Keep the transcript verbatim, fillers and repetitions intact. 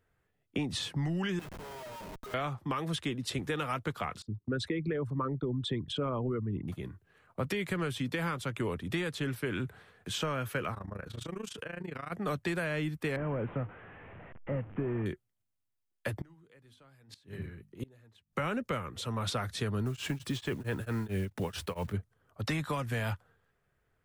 ens mulighed for at gøre mange forskellige ting, den er ret begrænset. Man skal ikke lave for mange dumme ting, så ryger man ind igen. Og det kan man jo sige, det har han så gjort. I det her tilfælde, så falder hammeren altså. Så nu er han i retten, og det der er i det, det er jo altså, at, øh, at nu er det så hans, øh, en af hans børnebørn, som har sagt til ham, at nu synes de simpelthen, at han øh, burde stoppe. Og det kan godt være,